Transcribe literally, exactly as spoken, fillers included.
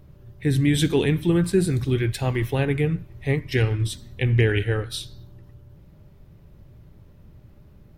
His musical influences included Tommy Flanagan, Hank Jones, and Barry Harris.